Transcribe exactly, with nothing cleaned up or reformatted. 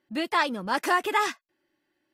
舞台の幕開けだ。